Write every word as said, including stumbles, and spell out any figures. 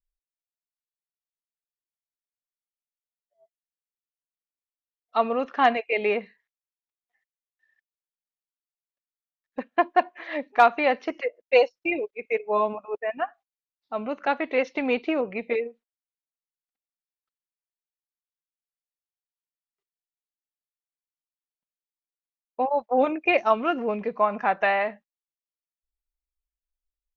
अमरूद खाने के लिए। काफी अच्छी टे, टेस्टी होगी फिर वो अमरूद, है ना? अमरूद काफी टेस्टी मीठी होगी फिर। ओ, भून के? अमरूद भून के कौन खाता है?